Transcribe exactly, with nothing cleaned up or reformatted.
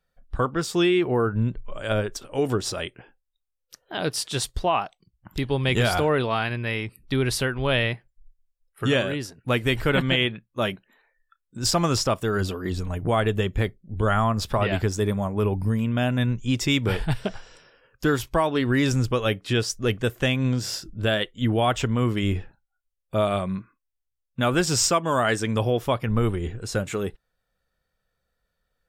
purposely or uh, it's oversight? Uh, it's just plot. People make yeah. a storyline and they do it a certain way for yeah, no reason. Like they could have made like some of the stuff. There is a reason. Like why did they pick Browns? Probably yeah. because they didn't want little green men in E T. But there's probably reasons. But like just like the things that you watch a movie. Um, now this is summarizing the whole fucking movie essentially.